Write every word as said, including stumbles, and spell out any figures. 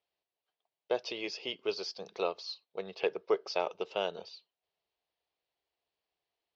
Better use heat-resistant gloves when you take the bricks out of the furnace.